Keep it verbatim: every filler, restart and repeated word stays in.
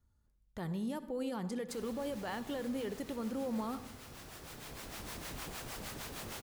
தனியா போய் அஞ்சு லட்சம் ரூபாய பேங்க்ல இருந்து எடுத்துட்டு வந்துருவோமா?